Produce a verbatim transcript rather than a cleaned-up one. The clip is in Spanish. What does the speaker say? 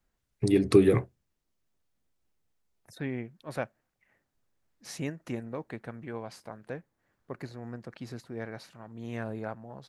¿Y el tuyo? Sí, o sea, sí entiendo que cambió bastante, porque en su momento quise estudiar gastronomía, digamos,